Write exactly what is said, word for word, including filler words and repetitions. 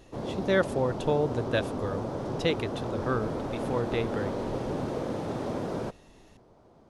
She therefore told the deaf girl to take it to the herd before daybreak.